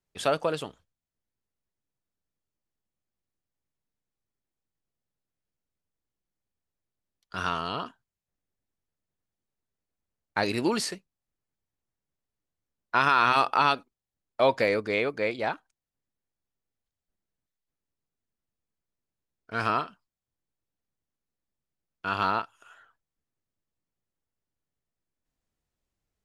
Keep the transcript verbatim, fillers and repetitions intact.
¿Sabes cuáles son? Ajá. Agridulce. Ajá, ajá, ajá. Ok, ok, ok, ya. Ajá, ajá.